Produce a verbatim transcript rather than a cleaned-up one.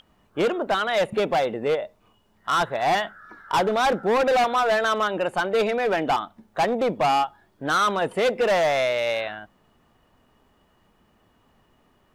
எறும்பு தானா எஸ்கேப் ஆயிடுது. ஆக அது மாதிரி போடலாமா வேணாமாங்கிற சந்தேகமே வேண்டாம். கண்டிப்பா நாம சேர்க்கிற